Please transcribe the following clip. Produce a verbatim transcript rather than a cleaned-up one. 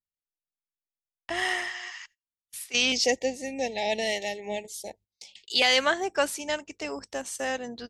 Sí, ya está siendo la hora del almuerzo. Y además de cocinar, ¿qué te gusta hacer en tu